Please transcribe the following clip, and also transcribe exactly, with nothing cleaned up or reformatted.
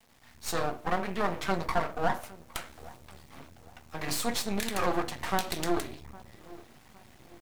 So what I'm going to do, I'm going to turn the car off. I'm going to switch the meter over to continuity.